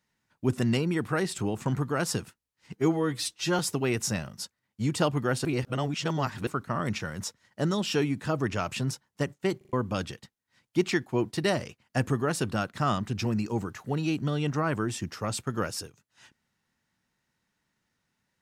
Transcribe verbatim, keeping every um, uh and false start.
with the Name Your Price tool from Progressive. It works just the way it sounds. You tell Progressive for car insurance, and they'll show you coverage options that fit your budget. Get your quote today at Progressive dot com to join the over twenty-eight million drivers who trust Progressive.